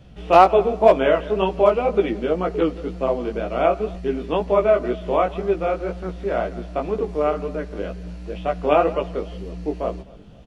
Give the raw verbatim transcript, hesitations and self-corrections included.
Sábado o comércio não pode abrir, mesmo aqueles que estavam liberados, eles não podem abrir, só atividades essenciais. Isso está muito claro no decreto. Deixar claro para as pessoas, por favor.